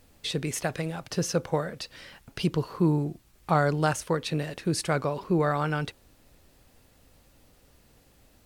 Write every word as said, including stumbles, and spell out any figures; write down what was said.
should be stepping up to support people who are less fortunate, who struggle, who are on Ontario